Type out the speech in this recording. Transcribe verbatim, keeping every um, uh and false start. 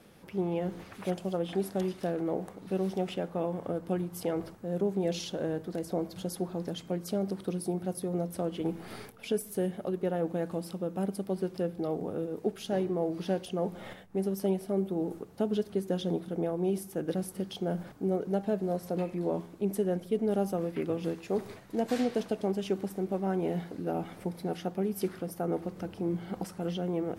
Opinię wręcz można powiedzieć nieskazitelną. Wyróżniał się jako policjant. Również tutaj sąd przesłuchał też policjantów, którzy z nim pracują na co dzień. Wszyscy odbierają go jako osobę bardzo pozytywną, uprzejmą, grzeczną. Więc w ocenie sądu to brzydkie zdarzenie, które miało miejsce, drastyczne, no, na pewno stanowiło incydent jednorazowy w jego życiu. Na pewno też toczące się postępowanie dla funkcjonariusza policji, który stanął pod takim oskarżeniem,